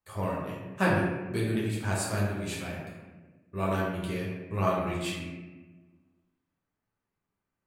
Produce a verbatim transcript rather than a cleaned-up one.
کارنه. همین، بدون هیچ پسوند و پیش‌فرضی. رانم میگه ران ریچی.